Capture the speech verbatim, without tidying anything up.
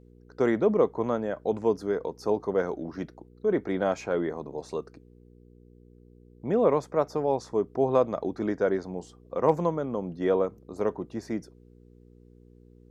ktorý dobro konania odvodzuje od celkového úžitku, ktorý prinášajú jeho dôsledky. Mill rozpracoval svoj pohľad na utilitarizmus v rovnomennom diele z roku tisíc